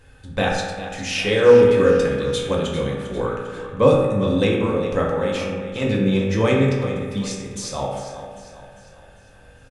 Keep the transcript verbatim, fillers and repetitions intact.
best to share with your attendants what is going forward, both in the labor of preparation and in the enjoyment of the feast itself.